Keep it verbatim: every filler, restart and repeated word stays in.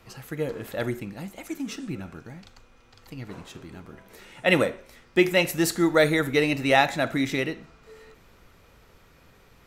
Because I forget if everything, everything should be numbered, right? I think everything should be numbered. Anyway, big thanks to this group right here for getting into the action. I appreciate it.